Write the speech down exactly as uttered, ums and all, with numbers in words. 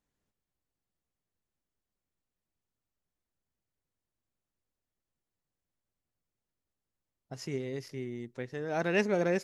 Así es, y pues eh, agradezco, agradezco.